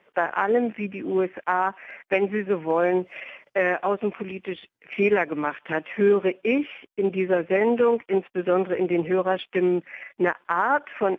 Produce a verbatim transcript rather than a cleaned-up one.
bei allem, wie die U S A, wenn Sie so wollen, äh, außenpolitisch Fehler gemacht hat, höre ich in dieser Sendung, insbesondere in den Hörerstimmen, eine Art von